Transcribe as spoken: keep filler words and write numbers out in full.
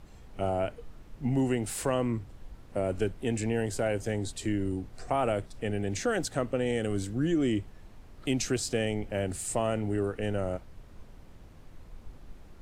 uh, moving from uh, the engineering side of things to product in an insurance company, and it was really interesting and fun. We were in a